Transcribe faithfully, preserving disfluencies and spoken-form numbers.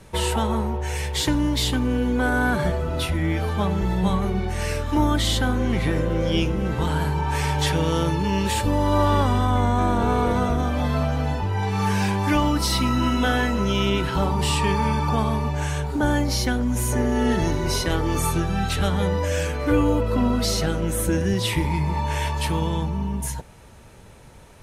霜，声声漫去惶惶，陌上人影晚成霜。柔情满溢好时光，满相思相思长，如故相思曲终藏。